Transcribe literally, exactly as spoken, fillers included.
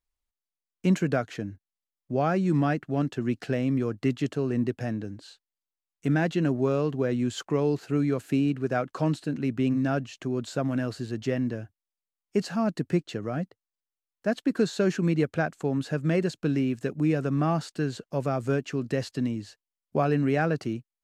Introduction: Why you might want to reclaim your digital independence. Imagine a world where you scroll through your feed without constantly being nudged towards someone else's agenda. It's hard to picture, right? That's because social media platforms have made us believe that we are the masters of our virtual destinies, while in reality,